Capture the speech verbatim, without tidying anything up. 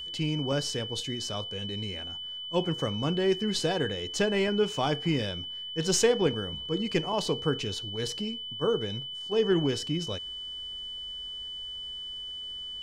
fifteen West Sample Street, South Bend, Indiana. Open from Monday through Saturday, ten a.m. to five p.m. It's a sampling room, but you can also purchase whiskey, bourbon, flavored whiskeys like